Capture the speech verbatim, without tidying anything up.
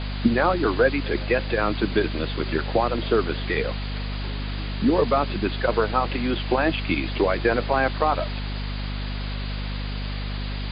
Now you're ready to get down to business with your quantum service scale. You're about to discover how to use flash keys to identify a product,